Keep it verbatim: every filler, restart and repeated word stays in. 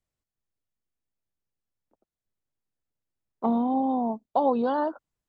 哦，哦，原来